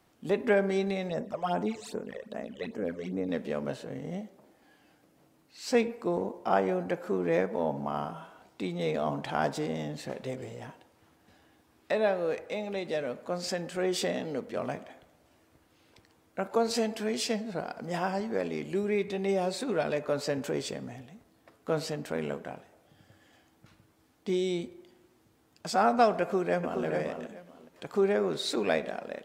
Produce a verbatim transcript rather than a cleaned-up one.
literal meaning နဲ့တမာတိဆိုတဲ့အတိုင်း literal meaning နဲ့ပြောမှဆိုရင်စိတ်ကိုအာယုန်တစ်ခုတည်းပေါ်မှာတည်ငြိမ်အောင်ထားခြင်းဆိုတဲ့အဓိပ္ပာယ်ရတယ်အဲ့ဒါကိုအင်္ဂလိပ်ကျတော့ concentration လို့ပြောလိုက်တယ်အဲ့ concentration ဆိုတာအများကြီးပဲလေလူတွေတနေရာစုတာလဲ concentration ပဲလေ concentrate လုပ်တာလေဒီအစားအသောက်တစ်ခုတည်းမှာလည်းပဲတစ်ခုတည်းကိုစုလိုက်တာလေ